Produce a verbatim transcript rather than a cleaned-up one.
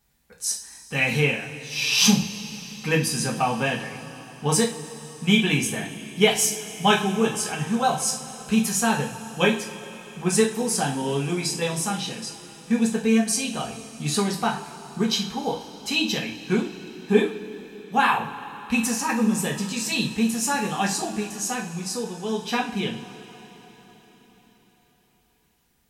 They're here. Shoo! Glimpses of Valverde. Was it? Nibali's there. Yes, Michael Woods. And who else? Peter Sagan. Wait, was it Fulsang or Luis Leon Sanchez? Who was the B M C guy? You saw his back. Richie Porte. T J. Who? Who? Wow. Peter Sagan was there. Did you see? Peter Sagan. I saw Peter Sagan. We saw the world champion.